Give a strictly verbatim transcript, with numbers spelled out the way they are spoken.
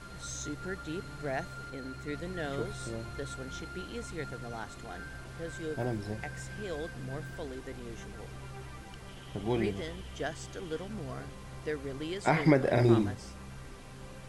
Super deep breath in through the nose. Sure, yeah. This one should be easier than the last one because you have exhaled more fully than usual. Breathe in just a little more. There really is no promise.